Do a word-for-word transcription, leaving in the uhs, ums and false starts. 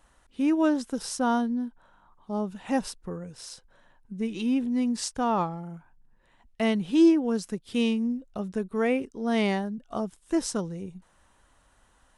He was the son of Hesperus, the evening star, and he was the king of the great land of Thessaly.